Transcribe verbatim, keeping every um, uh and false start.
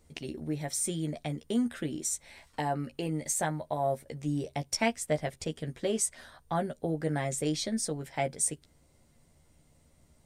we have seen an increase um, in some of the attacks that have taken place on organizations. So we've had security